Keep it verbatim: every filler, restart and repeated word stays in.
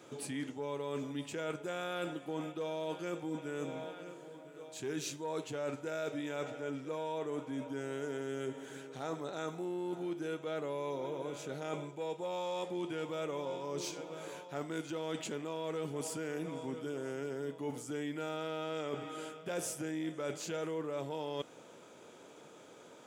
تیرباران میکردن قنداقه بودم، چشوا کرده بی عبدالله رو دیده، هم عمو بوده براش هم بابا بوده براش، همه جا کنار حسین بوده. گفت زینب دست این بچه رو رها